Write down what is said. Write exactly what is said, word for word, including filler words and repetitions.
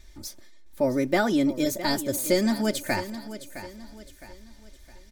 For rebellion is as the sin of witchcraft.